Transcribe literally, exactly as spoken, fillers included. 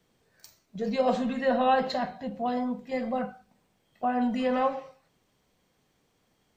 যদি অসুবিধে হয় চারটে পয়েন্টকে একবার পয়েন্ট দিয়ে নাও।